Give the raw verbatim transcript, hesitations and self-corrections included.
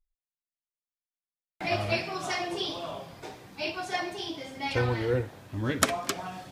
April seventeenth. April seventeenth is the day. Tell me when you're ready. I'm ready.